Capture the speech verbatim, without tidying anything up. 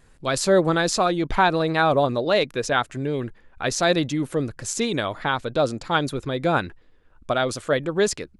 Why, sir, when I saw you paddling out on the lake this afternoon, I sighted you from the casino half a dozen times with my gun, but I was afraid to risk it.